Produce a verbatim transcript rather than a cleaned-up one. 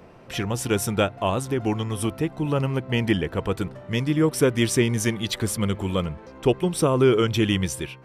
Hapşırma sırasında ağız ve burnunuzu tek kullanımlık mendille kapatın. Mendil yoksa dirseğinizin iç kısmını kullanın. Toplum sağlığı önceliğimizdir.